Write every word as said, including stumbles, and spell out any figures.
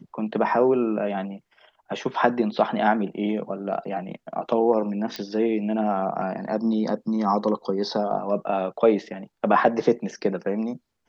كنت بحاول يعني اشوف حد ينصحني اعمل ايه، ولا يعني اطور من نفسي ازاي ان انا يعني ابني ابني عضلة كويسة وابقى كويس، يعني ابقى حد فتنس كده، فاهمني؟